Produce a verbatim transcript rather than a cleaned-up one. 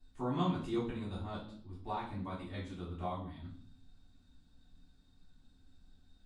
For a moment, the opening of the hut was blackened by the exit of the dogman.